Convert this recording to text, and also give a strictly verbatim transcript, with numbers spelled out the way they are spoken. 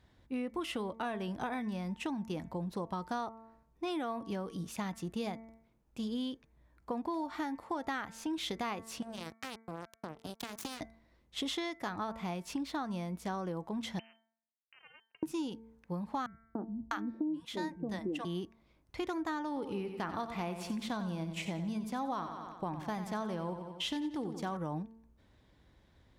与部署二零二二年重点工作报告，内容有以下几点：第一，巩固和扩大新时代青年爱国统一战线，实施港澳台青少年交流工程，经济、文化、民生等重题，推动大陆与港澳台青少年全面交往、广泛交流、深度交融。